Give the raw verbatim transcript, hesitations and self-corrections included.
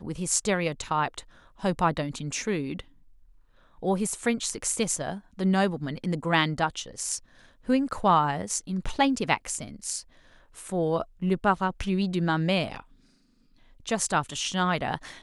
with his stereotyped "hope I don't intrude," or his French successor, the nobleman in The Grand Duchess, who inquires in plaintive accents for "le parapluie de ma mère." Just after Schneider,